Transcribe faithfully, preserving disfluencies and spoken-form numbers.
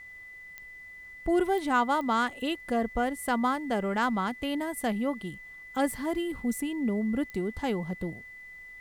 પૂર્વ જાવામાં એક ઘર પર સમાન દરોડામાં તેના સહયોગી અઝહરી હુસિનનું મૃત્યુ થયું હતું.